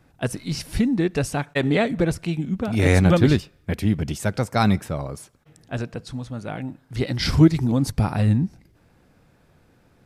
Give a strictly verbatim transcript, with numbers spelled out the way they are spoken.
Also ich finde, das sagt er mehr über das Gegenüber ja, als ja, über natürlich. mich. Natürlich, über dich sagt das gar nichts aus. Also dazu muss man sagen, wir entschuldigen uns bei allen.